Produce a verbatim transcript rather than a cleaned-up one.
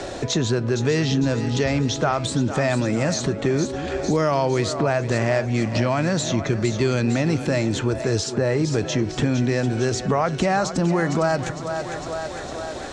which is a division of the James Dobson Family Institute. We're always glad to have you join us. You could be doing many things with this day, but you've tuned into this broadcast, and we're glad for